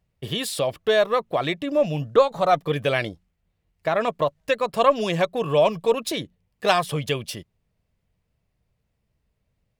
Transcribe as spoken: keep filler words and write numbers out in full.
ଏହି ସଫ୍ଟୱେୟାରର କ୍ୱାଲିଟି ମୋ ମୁଣ୍ଡ ଖରାପ କରିଦେଲାଣି, କାରଣ ପ୍ରତ୍ୟେକ ଥର ମୁଁ ଏହାକୁ ରନ୍ କରୁଛି, କ୍ରାସ ହୋଇଯାଉଛି।